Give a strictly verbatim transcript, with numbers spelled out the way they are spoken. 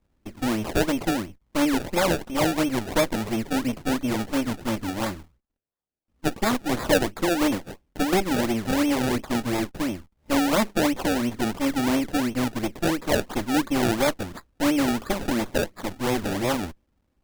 between twenty twenty and the smallest long-range weapons in twenty twenty and twenty twenty-one. The plant was set at two minutes to measure what is really to their plan, and laboratories in twenty nineteen into the concepts of nuclear weapons and the temporary effects of global warming.